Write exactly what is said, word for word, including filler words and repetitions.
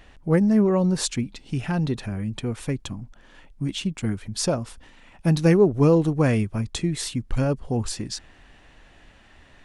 When they were on the street, he handed her into a phaeton, which he drove himself, and they were whirled away by two superb horses.